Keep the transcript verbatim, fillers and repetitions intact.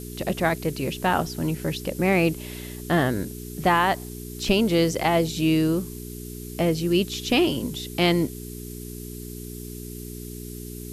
attracted to your spouse when you first get married. Um, that changes as you as you each change. And